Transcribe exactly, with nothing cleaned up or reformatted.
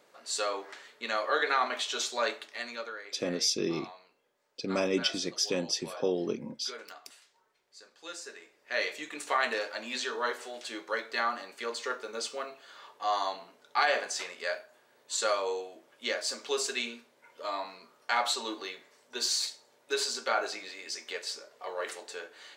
So, you know, ergonomics, just like any other A K, Tennessee, um, to manage his extensive world, holdings. Good enough. Simplicity. Hey, if you can find a, an easier rifle to break down and field strip than this one, um, I haven't seen it yet. So, yeah, simplicity, um, absolutely. This this is about as easy as it gets a rifle to